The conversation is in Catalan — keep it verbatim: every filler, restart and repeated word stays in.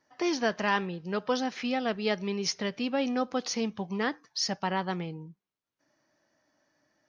L'acte és de tràmit, no posa fi a la via administrativa i no pot ser impugnat separadament.